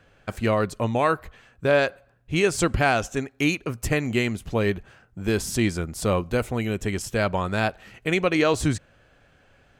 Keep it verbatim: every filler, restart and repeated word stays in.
yards, a mark that he has surpassed in eight of ten games played this season. So definitely going to take a stab on that. Anybody else who's